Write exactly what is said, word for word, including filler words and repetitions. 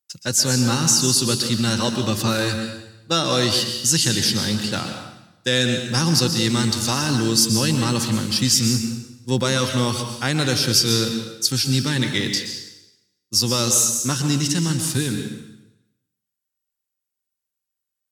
als so ein maßlos übertriebener Raubüberfall war euch sicherlich schon allen klar. Denn warum sollte jemand wahllos neunmal auf jemanden schießen, wobei auch noch einer der Schüsse zwischen die Beine geht? Sowas machen die nicht einmal im Film.